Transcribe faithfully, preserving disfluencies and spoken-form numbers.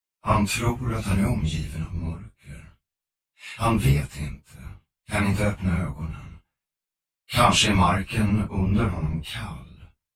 Han tror att han är omgiven av mörker. Han vet inte, kan inte öppna ögonen. Kanske är marken under honom kall